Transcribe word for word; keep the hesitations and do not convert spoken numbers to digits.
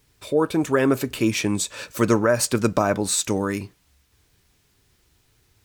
important ramifications for the rest of the Bible's story.